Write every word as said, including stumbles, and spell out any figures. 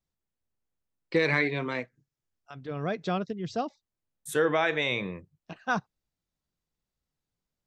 Good. How you doing, Mike? I'm doing right. Jonathan, yourself? Surviving.